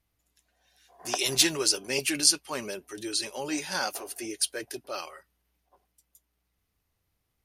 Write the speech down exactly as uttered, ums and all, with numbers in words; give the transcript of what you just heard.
The engine was a major disappointment, producing only half of the expected power.